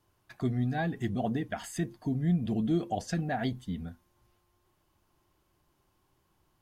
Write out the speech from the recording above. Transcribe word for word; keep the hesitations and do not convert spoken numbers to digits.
Le territoire communal est bordé par sept communes dont deux en Seine-Maritime.